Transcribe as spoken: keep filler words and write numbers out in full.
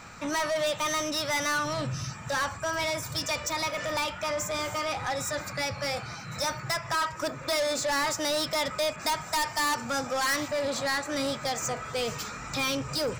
मैं विवेकानंद जी बना हूँ। तो आपको मेरा स्पीच अच्छा लगे तो लाइक करें, शेयर करें और सब्सक्राइब करें। जब तक आप खुद पे विश्वास नहीं करते तब तक आप भगवान पे विश्वास नहीं कर सकते। Thank you.